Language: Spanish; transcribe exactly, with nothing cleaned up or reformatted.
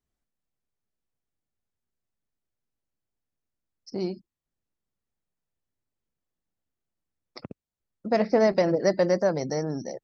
Sí, pero es que depende, depende también del, del-